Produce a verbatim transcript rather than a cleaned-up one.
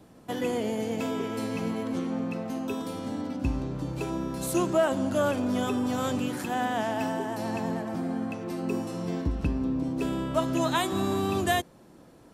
suba ngoon ñoom ñoo ngi xaar waxtu añ